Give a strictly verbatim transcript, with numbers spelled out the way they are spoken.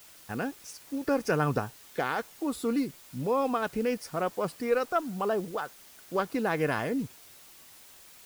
हैन स्कुटर चलाउँदा कागको सुली म माथि नै छरपस्टिएर त मलाई वाक वाकी लागेर आयो नि।